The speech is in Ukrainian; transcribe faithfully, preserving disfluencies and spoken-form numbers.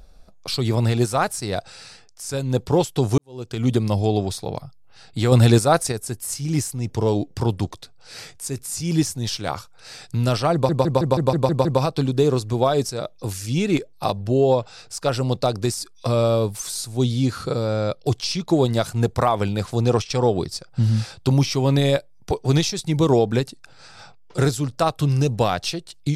що євангелізація – це не просто вивалити людям на голову слова. Євангелізація – це цілісний продукт, це цілісний шлях. На жаль, багато людей розбиваються в вірі або, скажімо так, десь е, в своїх е, очікуваннях неправильних вони розчаровуються. Угу. Тому що вони, вони щось ніби роблять, результату не бачать і